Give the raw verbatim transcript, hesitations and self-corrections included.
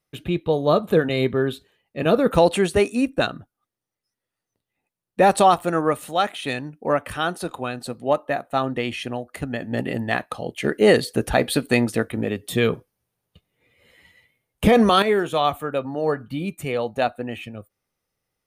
people love their neighbors. In other cultures, they eat them. That's often a reflection or a consequence of what that foundational commitment in that culture is, the types of things they're committed to. Ken Myers offered a more detailed definition of